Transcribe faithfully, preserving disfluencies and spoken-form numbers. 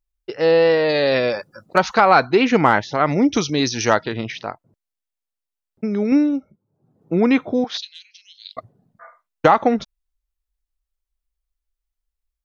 é, para ficar lá desde março, há muitos meses já que a gente tá, em um único já com